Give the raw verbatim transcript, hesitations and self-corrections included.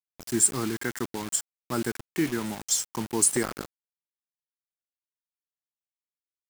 these early tetrapods, while their teleomoms compose the other.